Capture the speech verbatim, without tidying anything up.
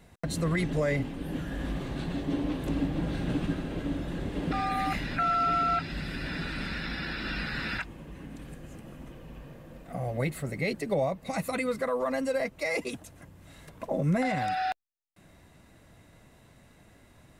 That's the replay. Oh, wait for the gate to go up. I thought he was going to run into that gate. Oh, man.